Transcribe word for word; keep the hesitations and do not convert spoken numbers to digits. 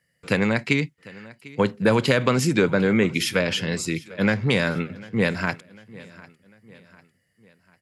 tenni neki, hogy, de hogyha ebben az időben ő mégis versenyzik, ennek milyen, milyen hát